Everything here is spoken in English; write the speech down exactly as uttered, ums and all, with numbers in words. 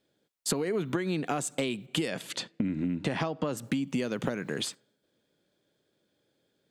So it was bringing us a gift mm-hmm. to help us beat the other predators.